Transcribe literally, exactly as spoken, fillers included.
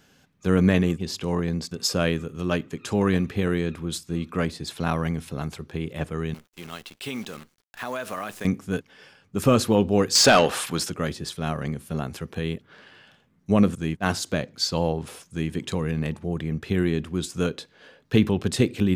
There are many historians that say that the late Victorian period was the greatest flowering of philanthropy ever in the United Kingdom. However, I think that the First World War itself was the greatest flowering of philanthropy. One of the aspects of the Victorian and Edwardian period was that people, particularly